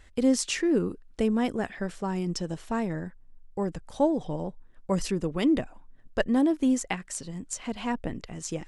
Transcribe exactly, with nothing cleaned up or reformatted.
It is true they might let her fly into the fire, or the coal hole, or through the window, but none of these accidents had happened as yet.